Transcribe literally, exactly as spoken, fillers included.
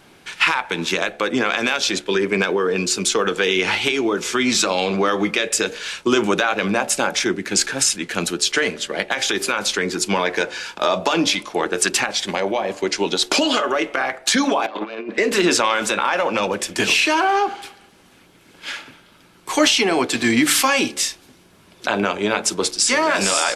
happened yet, but, you know, and now she's believing that we're in some sort of a Hayward free zone where we get to live without him. And that's not true because custody comes with strings, right? Actually, it's not strings. It's more like a, a bungee cord that's attached to my wife, which will just pull her right back to Wildwind into his arms, and I don't know what to do. Shut up. Of course you know what to do. You fight. I know. You're not supposed to say yes. that. No, I